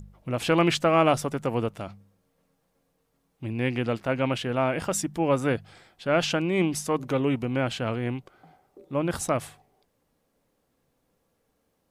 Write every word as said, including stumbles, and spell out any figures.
ולאפשר למשטרה לעשות את עבודתה. מנגד עלתה גם השאלה איך הסיפור הזה, שהיה שנים סוד גלוי במאה שערים, לא נחשף.